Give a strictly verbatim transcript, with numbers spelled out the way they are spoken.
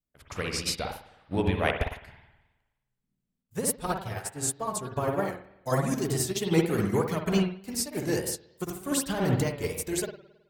of crazy stuff. We'll be right back. This podcast is sponsored by Ramp. Are you the decision maker in your company? Consider this. For the first time in decades, there's a